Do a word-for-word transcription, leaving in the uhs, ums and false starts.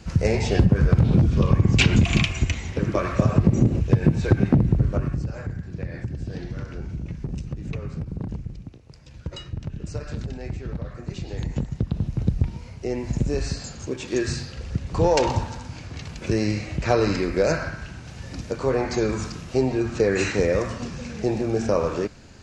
ancient rhythm was flowing through everybody's body, and certainly everybody desired to dance the same rather than be frozen. But such is the nature of our conditioning in this, which is called the Kali Yuga, according to Hindu fairy tale, Hindu mythology.